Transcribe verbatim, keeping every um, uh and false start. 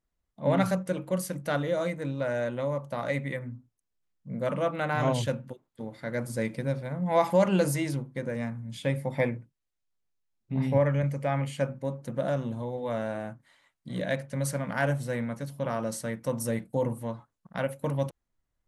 هو انا مم. خدت الكورس بتاع الاي اي اللي هو بتاع اي بي ام. جربنا نعمل اه. شات بوت وحاجات زي كده، فاهم؟ هو حوار لذيذ وكده يعني، مش شايفه حلو. مم. حوار اللي انت تعمل شات بوت بقى، اللي هو يأكت مثلا، عارف زي ما تدخل على سايتات زي كورفا. عارف كورفا؟